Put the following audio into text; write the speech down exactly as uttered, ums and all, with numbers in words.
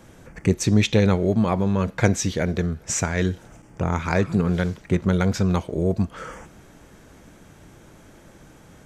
Geht ziemlich steil nach oben, aber man kann sich an dem Seil da halten und dann geht man langsam nach oben.